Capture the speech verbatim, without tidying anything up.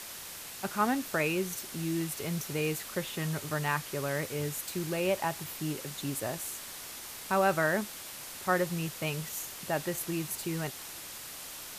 A common phrase used in today's Christian vernacular is to lay it at the feet of Jesus. However, part of me thinks that this leads to an